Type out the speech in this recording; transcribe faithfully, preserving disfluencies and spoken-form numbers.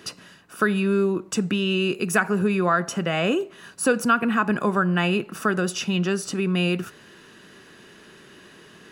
for you to be exactly who you are today. So it's not going to happen overnight for those changes to be made.